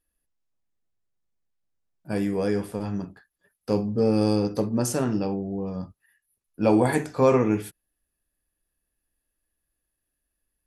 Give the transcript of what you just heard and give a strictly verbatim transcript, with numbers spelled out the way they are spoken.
ايوه ايوه فاهمك. طب طب مثلا لو لو واحد قرر